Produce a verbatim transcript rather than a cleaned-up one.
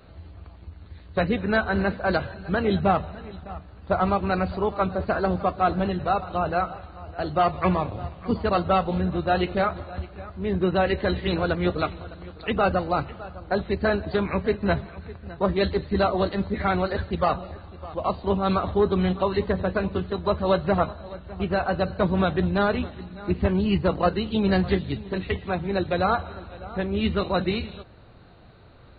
فهبنا أن نسأله من الباب، فأمرنا مسروقا فسأله فقال من الباب؟ قال الباب عمر. كسر الباب منذ ذلك منذ ذلك الحين ولم يغلق. عباد الله، الفتن جمع فتنة، وهي الابتلاء والامتحان والاختبار، وأصلها مأخوذ من قولك فتنت الفضة والذهب إذا أذبتهما بالنار بتمييز الرديء من الجيد. في الحكمة من البلاء تمييز الرديء